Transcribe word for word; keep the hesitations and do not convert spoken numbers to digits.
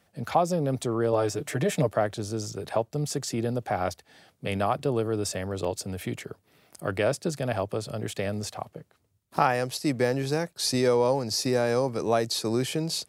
and causing them to realize that traditional practices that helped them succeed in the past may not deliver the same results in the future. Our guest is going to help us understand this topic. Hi, I'm Steve Bandruzak, C O O and C I O of Light Solutions.